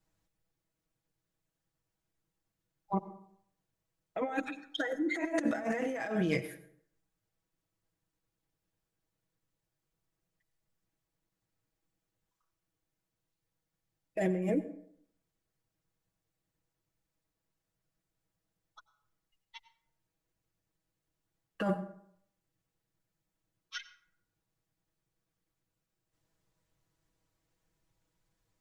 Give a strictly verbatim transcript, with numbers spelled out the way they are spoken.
هو احنا مش عايزين حاجة تبقى غالية قوي يعني. تمام. طب